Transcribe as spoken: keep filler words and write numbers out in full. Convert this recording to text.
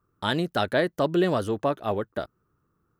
आनी ताकाय तबलें वाजोवपाक आवडटा.